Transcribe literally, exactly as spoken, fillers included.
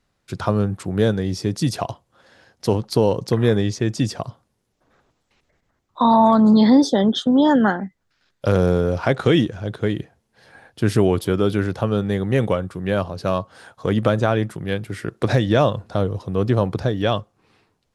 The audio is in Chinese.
是他们煮面的一些技巧，做做做面的一些技巧。哦，你很喜欢吃面呐？呃，还可以，还可以。就是我觉得就是他们那个面馆煮面好像和一般家里煮面就是不太一样，它有很多地方不太一样。